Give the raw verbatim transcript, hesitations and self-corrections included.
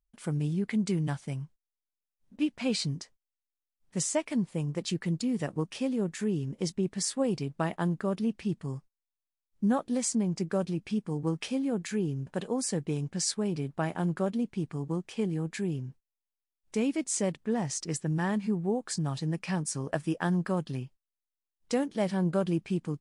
from me you can do nothing. Be patient. The second thing that you can do that will kill your dream is be persuaded by ungodly people. Not listening to godly people will kill your dream, but also being persuaded by ungodly people will kill your dream. David said, "Blessed is the man who walks not in the counsel of the ungodly." Don't let ungodly people